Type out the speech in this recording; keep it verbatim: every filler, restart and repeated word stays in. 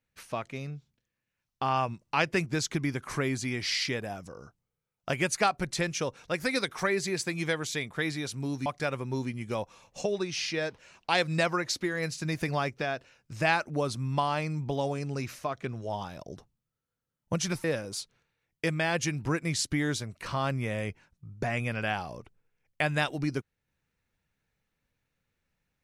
fucking. Um, I think this could be the craziest shit ever. Like, it's got potential. Like, think of the craziest thing you've ever seen, craziest movie. You walked out of a movie and you go, holy shit, I have never experienced anything like that. That was mind-blowingly fucking wild. I want you to think is, imagine Britney Spears and Kanye banging it out. And that will be the